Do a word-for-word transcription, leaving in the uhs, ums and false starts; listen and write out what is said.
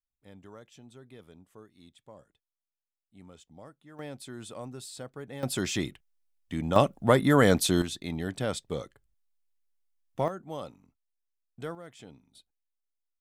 and directions are given for each part. You must mark your answers on the separate answer sheet. Do not write your answers in your test book. Part one. Directions.